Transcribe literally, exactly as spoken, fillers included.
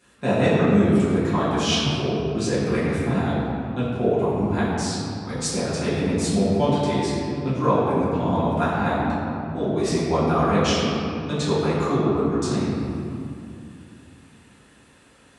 They're then removed with a kind of shovel resembling a fan and poured on wax, whence they are taken in small quantities and rolled in the palm of the hand, always in one direction, until they cool and retain.